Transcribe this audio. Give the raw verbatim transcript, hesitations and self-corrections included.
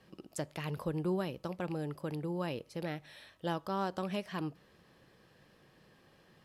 จัดการคนด้วยต้องประเมินคนด้วยใช่ไหมแล้วก็ต้องให้คำ